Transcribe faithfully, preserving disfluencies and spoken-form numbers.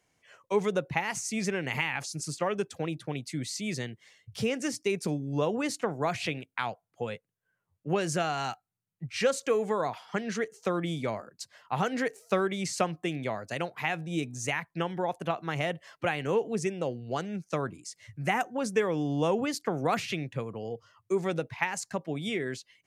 Over the past season and a half, since the start of the twenty twenty-two season, Kansas State's lowest rushing output was uh, just over one hundred thirty yards, one hundred thirty something yards. I don't have the exact number off the top of my head, but I know it was in the one thirties. That was their lowest rushing total over the past couple years,